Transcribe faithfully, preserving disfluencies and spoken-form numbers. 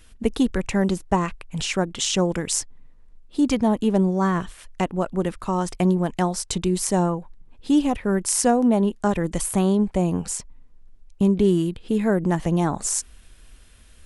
The keeper turned his back and shrugged his shoulders. He did not even laugh at what would have caused anyone else to do so. He had heard so many utter the same things. Indeed, he heard nothing else.